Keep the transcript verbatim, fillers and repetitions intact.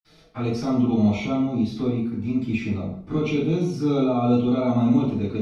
Alexandru Moșanu, istoric din Chișinău. Procedez la alăturarea mai mult decât